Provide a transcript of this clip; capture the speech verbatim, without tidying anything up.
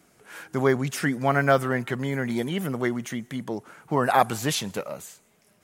the way we treat one another in community, and even the way we treat people who are in opposition to us.